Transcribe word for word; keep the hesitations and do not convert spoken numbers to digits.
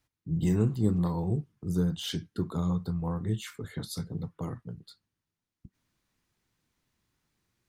Didn't you know that she took out a mortgage for her second apartment?